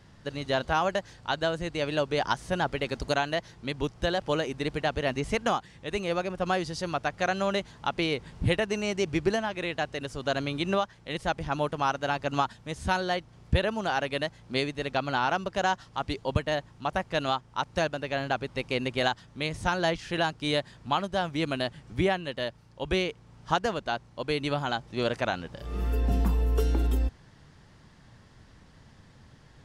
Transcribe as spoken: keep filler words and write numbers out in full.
ජනතාවට අද දවසේදී ඇවිල්ලා ඔබේ අස්සන අපිට එකතු කරන්න මේ බුත්තල පොළ ඉදිරිපිට අපි රැඳී සිටිනවා. ඉතින් ඒ වගේම තමයි විශේෂයෙන් මතක් කරන්න ඕනේ අපි හෙට දිනේදී බිබිල නගරයටත් එන්න සූදානම්ින් ඉන්නවා. ඒ නිසා අපි හැමෝටම ආරාධනා කරනවා මේ සන්ලයිට් පෙරමුණ අරගෙන මේ විදිහට ගමන ආරම්භ කරා. අපි ඔබට මතක් කරනවා අත්වැල් බඳ ගන්නට අපිත් එක්ක එන්න කියලා. මේ සන්ලයිට් ශ්‍රී ලාංකීය මනුදාම් වියමන වියන්නට ඔබේ හදවතත් ඔබේ නිවහනත් විවර කරන්නට.